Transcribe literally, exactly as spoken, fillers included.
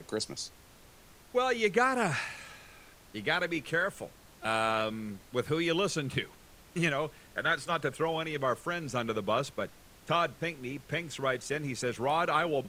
Christmas? Well, you gotta, you gotta be careful um, with who you listen to, you know, and that's not to throw any of our friends under the bus, but Todd Pinkney, Pinks writes in, he says, Rod, I will